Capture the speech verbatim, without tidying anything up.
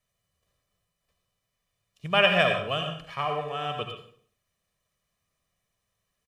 He might have had one power line, but